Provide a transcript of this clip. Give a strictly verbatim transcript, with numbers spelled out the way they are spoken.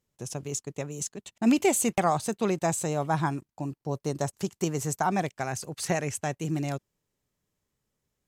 tässä viisikymmentä ja viisikymmentä. No miten sitten ero? Se tuli tässä jo vähän, kun puhuttiin tästä fiktiivisestä amerikkalaisupseerista, että ihminen joutuu